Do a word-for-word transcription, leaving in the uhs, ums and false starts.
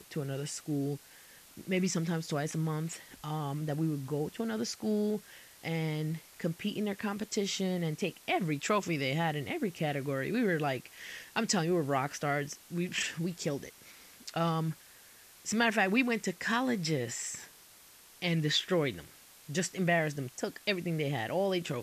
to another school, maybe sometimes twice a month, um, that we would go to another school and compete in their competition and take every trophy they had in every category. We were like, I'm telling you, we were rock stars. We we killed it. Um, as a matter of fact, we went to colleges and destroyed them. Just embarrassed them. Took everything they had, all their trophies.